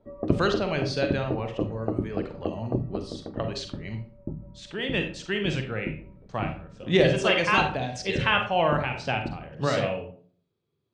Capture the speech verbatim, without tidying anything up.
The first time I sat down and watched a horror movie like alone was probably Scream. Scream is, Scream is a great primer film. Yeah, it's, it's like, like it's half, not that scary. It's half horror, half satire. Right. So